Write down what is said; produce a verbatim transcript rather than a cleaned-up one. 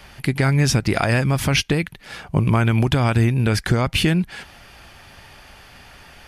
gegangen ist, hat die Eier immer versteckt und meine Mutter hatte hinten das Körbchen.